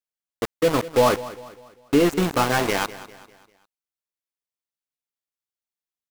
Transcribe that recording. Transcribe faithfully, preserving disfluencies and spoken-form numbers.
Você não pode desembaralhar